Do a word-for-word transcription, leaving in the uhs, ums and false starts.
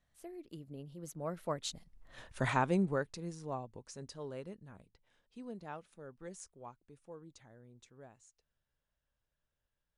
Third evening he was more fortunate, for having worked at his law books until late at night, he went out for a brisk walk before retiring to rest.